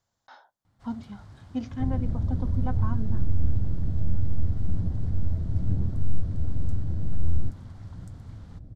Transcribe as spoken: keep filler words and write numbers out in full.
Oddio, il cane ha riportato qui la palla.